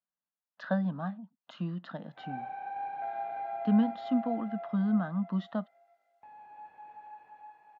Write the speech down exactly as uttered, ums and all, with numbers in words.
tredje maj tyve treogtyve. Det møntsymbol vil pryde mange busstops